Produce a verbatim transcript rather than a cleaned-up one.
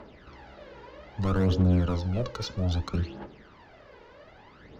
Дорожная разметка с музыкой.